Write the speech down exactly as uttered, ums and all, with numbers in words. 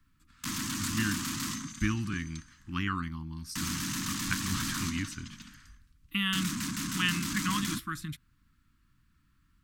weird building, layering almost of, of technological usage. And when technology was first introduced,